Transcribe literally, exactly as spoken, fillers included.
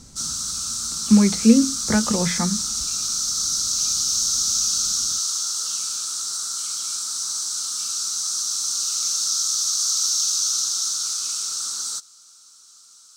Мультфильм про Кроша.